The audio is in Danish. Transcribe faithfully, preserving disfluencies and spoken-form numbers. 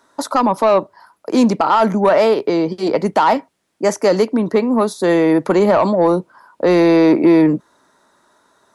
også kommer for egentlig bare at lure af, øh, hey, er det dig, jeg skal lægge mine penge hos øh, på det her område. Øh, øh,